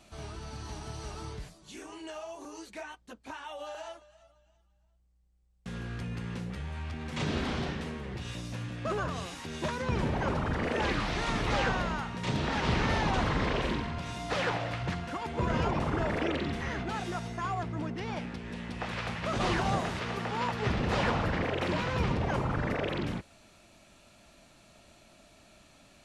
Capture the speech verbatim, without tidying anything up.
You know who's got the power? Not enough power from within.